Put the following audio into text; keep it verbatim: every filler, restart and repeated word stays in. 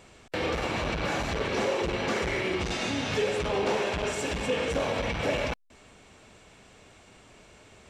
There's no one else to take.